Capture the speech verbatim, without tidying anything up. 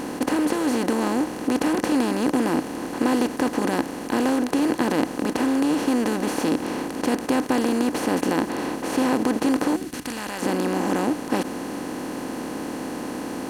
थामजौ जिद'आव बिथां थैनायनि उनाव मालिक काफुरआ अलाउद्दीन आरो बिथांनि हिन्दु बिसि झटयापालीनि फिसाज्ला शिहाबुद्दीनखौ फुथुला राजानि महराव गायसनदोंमोन।